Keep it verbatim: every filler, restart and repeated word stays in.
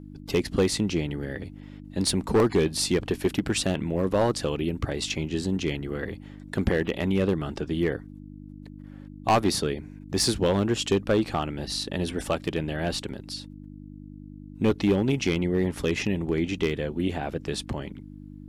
takes place in January, and some core goods see up to fifty percent more volatility in price changes in January compared to any other month of the year. Obviously, this is well understood by economists and is reflected in their estimates. Note the only January inflation and wage data we have at this point